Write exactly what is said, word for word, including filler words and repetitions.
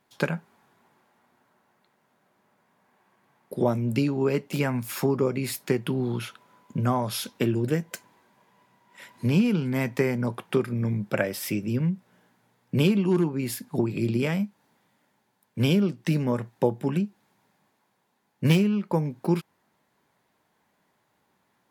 mostra quan diu etiam furoris tetuus nos eludet? Nihil nete nocturnum praesidium? Nihil urbis vigiliae? Nihil timor populi? Nihil concursus